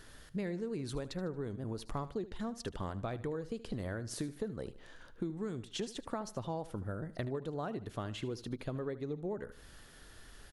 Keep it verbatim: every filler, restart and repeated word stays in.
Mary Louise went to her room and was promptly pounced upon by Dorothy Kinnair and Sue Finley, who roomed just across the hall from her and were delighted to find she was to become a regular boarder.